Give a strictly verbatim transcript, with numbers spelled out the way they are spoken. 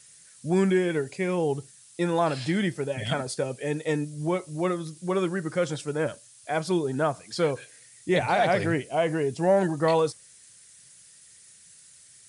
wounded or killed in the line of duty for that yeah. kind of stuff. And and what what was what are the repercussions for them? Absolutely nothing. So yeah, exactly. I, I agree. I agree. It's wrong regardless.